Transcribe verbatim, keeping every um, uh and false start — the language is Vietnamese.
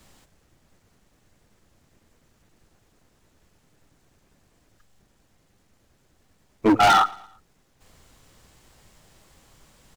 chúng ta